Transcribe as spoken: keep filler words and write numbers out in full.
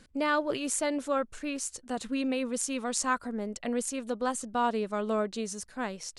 Now will ye send for a priest, that we may receive our sacrament, and receive the blessed body of our Lord Jesus Christ.